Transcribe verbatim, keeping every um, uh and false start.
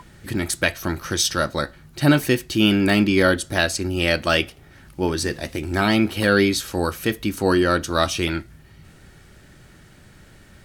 you can expect from Chris Streveler. ten of fifteen, ninety yards passing. He had like, what was it? I think nine carries for fifty-four yards rushing.